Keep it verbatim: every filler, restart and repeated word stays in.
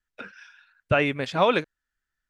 طيب ماشي، هقول لك.